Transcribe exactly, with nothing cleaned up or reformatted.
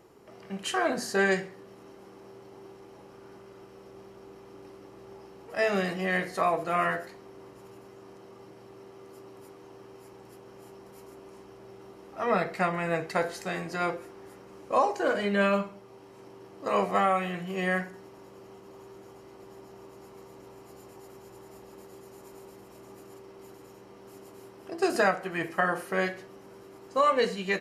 I'm trying to say, and in here it's all dark. I'm going to come in and touch things up. Ultimately, you know, little value in here. It doesn't have to be perfect. As long as you get